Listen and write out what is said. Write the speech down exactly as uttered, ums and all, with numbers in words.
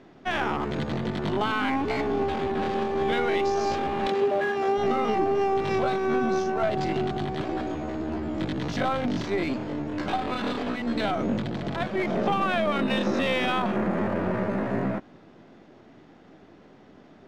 Black. Lewis. Move. Weapons ready. Jonesy. Cover the window. Heavy fire on this here.